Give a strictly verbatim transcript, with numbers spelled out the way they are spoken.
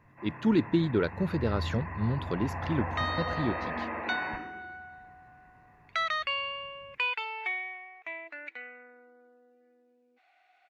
Et tous les pays de la Confédération montrent l'esprit le plus patriotique.